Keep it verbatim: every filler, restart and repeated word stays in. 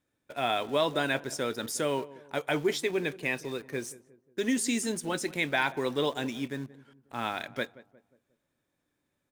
uh, well done episodes. I'm so I, I wish they wouldn't have canceled it because the new seasons once it came back were a little uneven, uh, but